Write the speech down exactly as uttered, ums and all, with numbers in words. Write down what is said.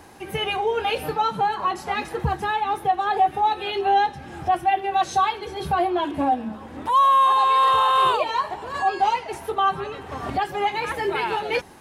Die C D U nächste Woche als stärkste Partei aus der Wahl hervorgehen wird, das werden wir wahrscheinlich nicht verhindern können. Aber wir sind heute hier, um deutlich zu machen, dass wir der Rechtsentwicklung nicht